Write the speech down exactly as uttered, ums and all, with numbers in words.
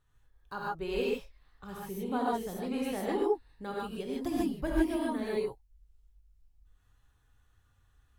అబ్బే, ఆ సినిమాలో సన్నివేశాలు నాకు ఎంత ఇబ్బందిగా ఉన్నాయో.